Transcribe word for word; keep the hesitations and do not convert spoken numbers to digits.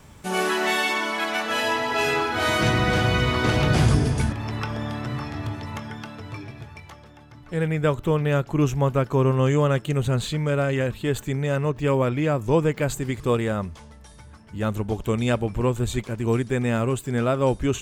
ενενήντα οκτώ νέα κρούσματα κορονοϊού ανακοίνωσαν σήμερα οι αρχές στη Νέα Νότια Ουαλία, δώδεκα στη Βικτόρια. Για ανθρωποκτονία από πρόθεση κατηγορείται νεαρός στην Ελλάδα, ο οποίος